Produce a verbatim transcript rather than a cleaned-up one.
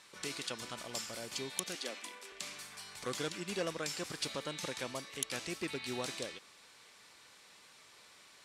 di Kecamatan Alam Barajo, Kota Jambi. Program ini dalam rangka percepatan perekaman E K T P bagi warga